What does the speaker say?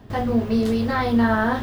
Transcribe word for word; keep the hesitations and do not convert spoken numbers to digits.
แต่หนูมีวินัยนะ